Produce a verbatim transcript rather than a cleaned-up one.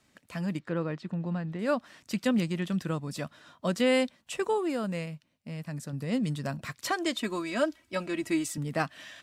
당을 이끌어갈지 궁금한데요. 직접 얘기를 좀 들어보죠. 어제 최고위원회 당선된 민주당 박찬대 최고위원 연결이 돼 있습니다.